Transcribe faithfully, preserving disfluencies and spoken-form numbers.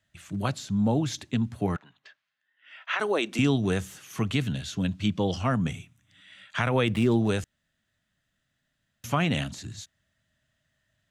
What's most important? How do I deal with forgiveness when people harm me? How do I deal with finances